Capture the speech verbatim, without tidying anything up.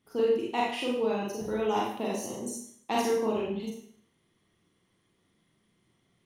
include the actual words of real-life persons, as recorded in history.